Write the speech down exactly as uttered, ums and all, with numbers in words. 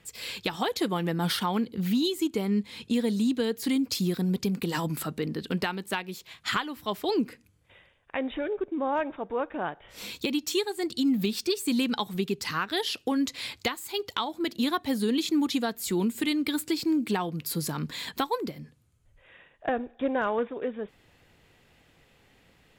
Ja, heute wollen wir mal schauen, wie sie denn ihre Liebe zu den Tieren mit dem Glauben verbindet. Und damit sage ich Hallo, Frau Funk. Einen schönen guten Morgen, Frau Burkhardt. Ja, die Tiere sind Ihnen wichtig. Sie leben auch vegetarisch und das hängt auch mit Ihrer persönlichen Motivation für den christlichen Glauben zusammen. Warum denn? Ähm, genau, so ist es.